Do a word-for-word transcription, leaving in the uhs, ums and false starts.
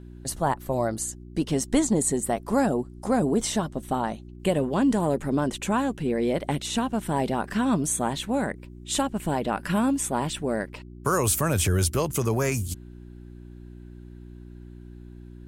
platforms. Because businesses that grow, grow with Shopify. Get a one dollar per month trial period at shopify.com slash work. Shopify.com slash work. Burrow's furniture is built for the way